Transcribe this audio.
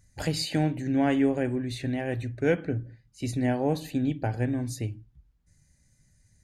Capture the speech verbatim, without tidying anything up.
Pression du noyau révolutionnaire et du peuple, Cisneros finit par renoncer.